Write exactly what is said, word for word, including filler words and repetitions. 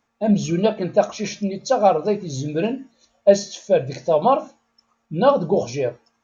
amzun akken taqcict-nni d taɣerḍayt izemren ad s-teffer deg tamart neɣ deg uxjiḍ.